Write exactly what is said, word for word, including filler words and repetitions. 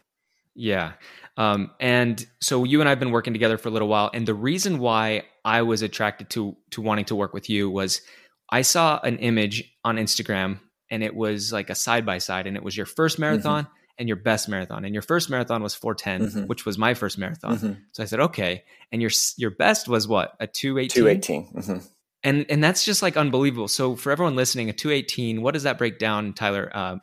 Yeah. Um, and so you and I have been working together for a little while. And the reason why I was attracted to, to wanting to work with you was I saw an image on Instagram and it was like a side by side, and it was your first marathon mm-hmm. and your best marathon. And your first marathon was four ten, mm-hmm. which was my first marathon. Mm-hmm. So I said, okay. And your, your best was what? A two eighteen? two eighteen. Mm-hmm. And, and that's just like unbelievable. So for everyone listening, a two eighteen, what does that break down, Tyler? Uh,